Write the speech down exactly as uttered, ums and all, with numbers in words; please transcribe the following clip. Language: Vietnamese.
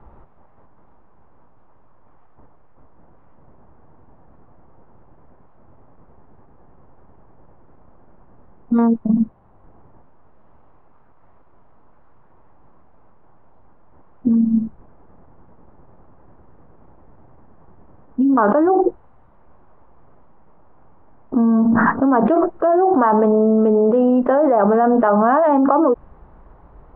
Ừ. Ừ. Nhưng mà cái lúc ừm, nhưng mà trước cái lúc mà mình mình đi tới đèo mười lăm tầng á, em có một